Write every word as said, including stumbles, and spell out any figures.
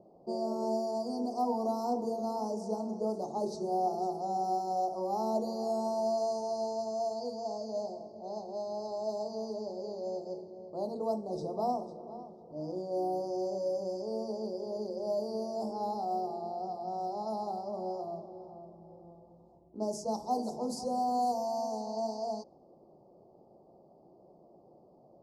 أورى بغازا ذو الحشاء وين الونة شباب مسح الحسين